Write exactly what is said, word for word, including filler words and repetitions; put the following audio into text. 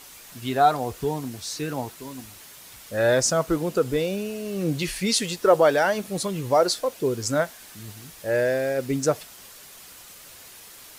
viraram autônomos, serão autônomos? Essa é uma pergunta bem difícil de trabalhar em função de vários fatores, né? Uhum. É bem desafiador.